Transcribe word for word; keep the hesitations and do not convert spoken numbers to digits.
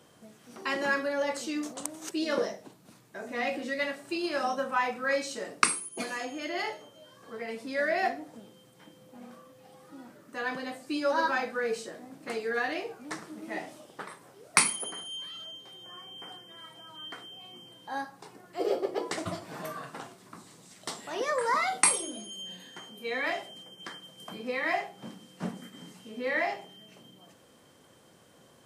And then I'm going to let you feel it, okay? Because you're going to feel the vibration. When I hit it, we're going to hear it. Then I'm going to feel the vibration. Okay, you ready? Okay. Uh. Why are you laughing? You hear it? You hear it? You hear it?